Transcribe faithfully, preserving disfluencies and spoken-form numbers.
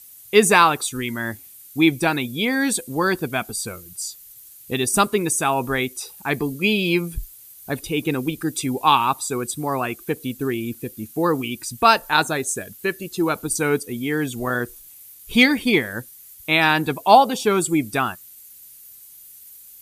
is Alex Reamer. We've done a year's worth of episodes. It is something to celebrate. I believe I've taken a week or two off, so it's more like fifty-three, fifty-four weeks. But as I said, fifty-two episodes, a year's worth. Here, here. And of all the shows we've done,